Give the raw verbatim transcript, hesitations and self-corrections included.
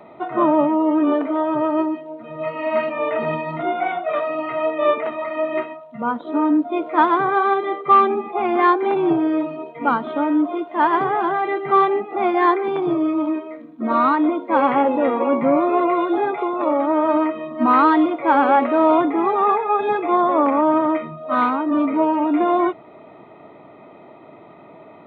বাসন্তিকার কণ্ঠে আমি বাসন্তিকার কণ্ঠে আমি মালিকা দোদুল গো মালিকা দোদুল গো আমি বলো